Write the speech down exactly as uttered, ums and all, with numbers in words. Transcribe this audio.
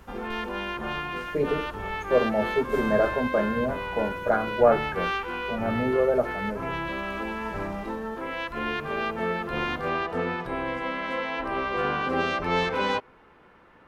Phillips formó su primera compañía con Frank Walker, un amigo de la familia.